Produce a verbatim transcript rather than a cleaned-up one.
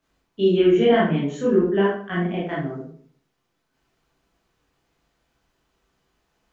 i lleugerament soluble en etanol.